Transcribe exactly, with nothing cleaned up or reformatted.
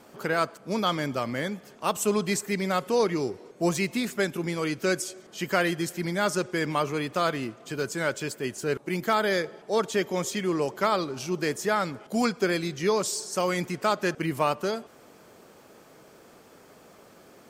creat un amendament absolut discriminatoriu, pozitiv pentru minorități și care îi discriminează pe majoritarii cetățenii acestei țări, prin care orice consiliu local, județean, cult religios sau entitate privată